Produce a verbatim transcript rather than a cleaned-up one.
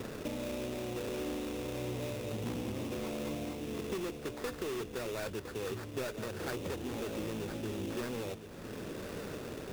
If you look particularly at Bell Laboratories, but at high-tech industry in general,